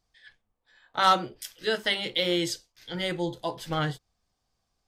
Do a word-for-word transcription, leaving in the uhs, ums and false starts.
Um, the other thing is enabled optimized